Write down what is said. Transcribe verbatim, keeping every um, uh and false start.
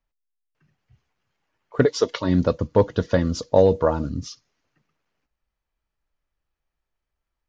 Critics have claimed that the book defames all Brahmins.